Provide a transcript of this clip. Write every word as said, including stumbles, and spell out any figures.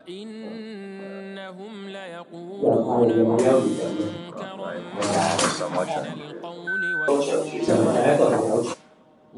إنهم ليقولون منكرا من القول